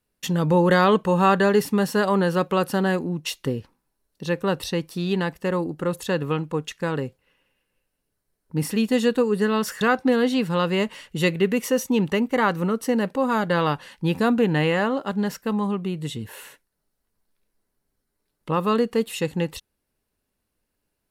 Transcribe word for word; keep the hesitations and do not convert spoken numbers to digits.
Naboural, pohádali jsme se o nezaplacené účty, řekla třetí, na kterou uprostřed vln počkali. Myslíte, že to udělal? Schřát mi leží v hlavě, že kdybych se s ním tenkrát v noci nepohádala, nikam by nejel a dneska mohl být živ. Plavali teď všechny tři.